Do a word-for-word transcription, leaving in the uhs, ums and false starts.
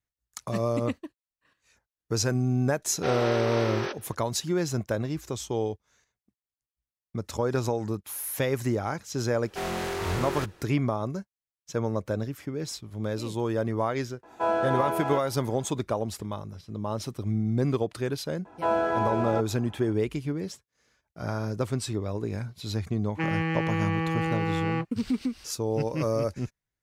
Uh, we zijn net uh, op vakantie geweest in Tenerife. Dat is zo... Met Troy, dat is al het vijfde jaar. Ze is eigenlijk... Na voor drie maanden zijn we al naar Tenerife geweest. Voor mij is het zo... Januari, januari februari zijn voor ons zo de kalmste maanden. De maanden dat er minder optredens zijn. Ja. En dan... Uh, we zijn nu twee weken geweest. Uh, dat vindt ze geweldig, hè. Ze zegt nu nog... Uh, papa, gaan we terug naar de zon. Zo... Uh,